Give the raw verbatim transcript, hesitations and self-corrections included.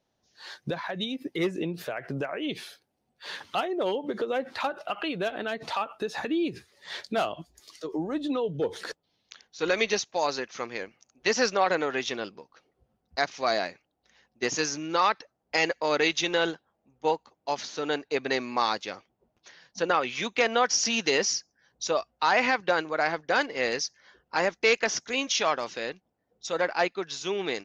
The hadith is in fact da'if. I know because I taught Aqidah and I taught this hadith. Now, the original book. So let me just pause it from here. This is not an original book. F Y I. This is not an original book of Sunan Ibn Majah. So now you cannot see this. So I have done, what I have done is, I have taken a screenshot of it so that I could zoom in.